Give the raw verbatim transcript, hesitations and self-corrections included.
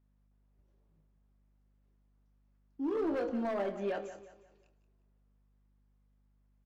Ну вот молодец.